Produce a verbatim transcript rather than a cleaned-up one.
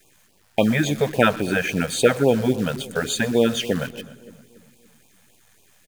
A musical composition of several movements for a single instrument.